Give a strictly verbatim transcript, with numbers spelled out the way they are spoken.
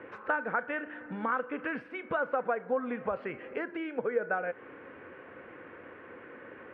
ঘাটের মার্কেটের সিপা সাপায় গল্লির পাশে এতিম হইয়া দাঁড়ায়।